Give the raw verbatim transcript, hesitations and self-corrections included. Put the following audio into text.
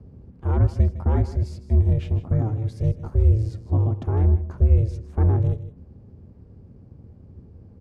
How to say crisis in Haitian Creole? You say crise. One more time, crise. Finally.